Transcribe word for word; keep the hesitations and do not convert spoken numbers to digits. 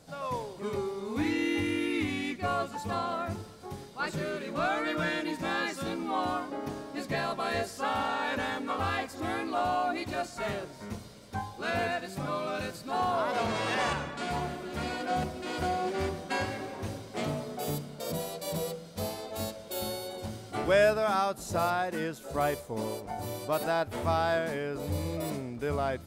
No. Ooh-wee goes the star. Why should he worry when he's nice and warm? His gal by his side and the lights turn low. He just says, let it snow, let it snow. I don't care. Weather outside is frightful, but that fire is mm, delightful.